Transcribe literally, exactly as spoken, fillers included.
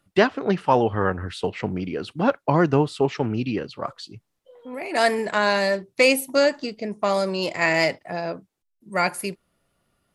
definitely follow her on her social medias. What are those social medias, Roxy? Right. On uh, Facebook, you can follow me at uh, Roxy